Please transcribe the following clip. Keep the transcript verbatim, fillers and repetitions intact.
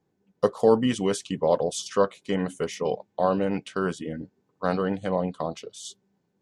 A Corby's whiskey bottle struck game official Armen Terzian, rendering him unconscious.